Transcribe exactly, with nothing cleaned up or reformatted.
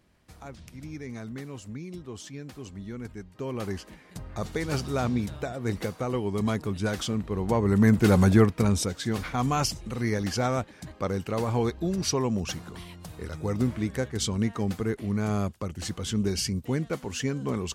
Adquirir en al menos mil doscientos millones de dólares, apenas la mitad del catálogo de Michael Jackson, probablemente la mayor transacción jamás realizada para el trabajo de un solo músico. El acuerdo implica que Sony compre una participación del cincuenta por ciento en los